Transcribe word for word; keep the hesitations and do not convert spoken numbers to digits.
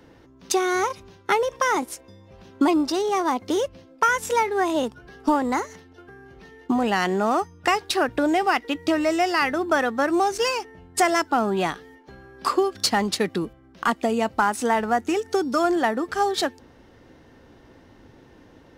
चार आणि पाच म्हणजे या वाटीत पाच लाडू आहेत, हो ना? मुलांनो, काय छोटूने वाटीत ठेवलेले लाडू बरोबर मोजले? चला पाहूया. खूप छान छोटू. आता या पाच लाडवातील तू दोन लाडू खाऊ शकतो.